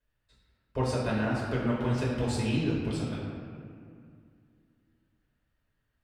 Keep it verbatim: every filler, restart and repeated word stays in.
por Satanás, pero no pueden ser poseídos por Satanás.